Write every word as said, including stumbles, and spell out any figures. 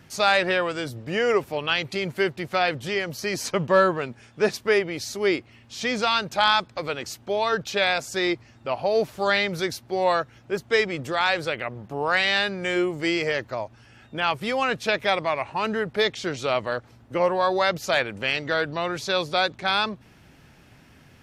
Side here with this beautiful nineteen fifty-five G M C Suburban. This baby's sweet. She's on top of an Explorer chassis. The whole frame's Explorer. This baby drives like a brand new vehicle. Now, if you want to check out about a hundred pictures of her, go to our website at vanguard motor sales dot com.